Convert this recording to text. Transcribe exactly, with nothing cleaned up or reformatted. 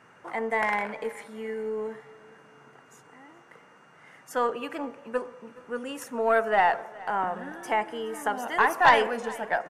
And then if you, so you can re release more of that um, tacky substance. I thought by, it was just like a